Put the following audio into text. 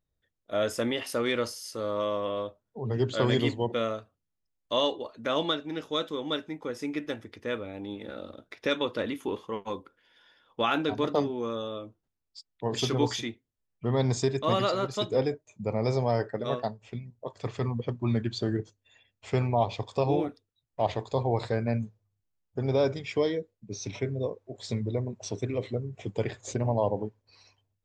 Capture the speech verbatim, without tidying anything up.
آه سميح ساويرس آه ونجيب آه ساويرس نجيب برضه. اه آه، ده هما الاثنين اخوات وهما الاثنين كويسين جدا في الكتابة يعني آه كتابة وتأليف وإخراج. وعندك عامة برضو آه هو سيبني بس، الشبوكشي. بما ان سيرة اه نجيب لا لا ساويرس اتفضل. اتقالت، ده انا لازم اكلمك اه عن فيلم، اكتر فيلم بحبه لنجيب ساويرس. فيلم عشقته، قول. عشقته وخانني. الفيلم ده قديم شوية، بس الفيلم ده اقسم بالله من اساطير الافلام في تاريخ السينما العربية.